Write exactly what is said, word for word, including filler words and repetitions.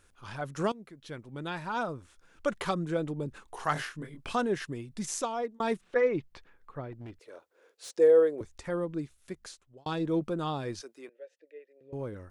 I have drunk, gentlemen, I have. But come, gentlemen, crush me, punish me, decide my fate, cried Mitya, staring with terribly fixed, wide-open eyes at the investigating lawyer.